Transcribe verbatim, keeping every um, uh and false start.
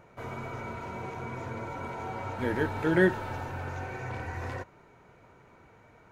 Dirt, dirt, dirt, dirt.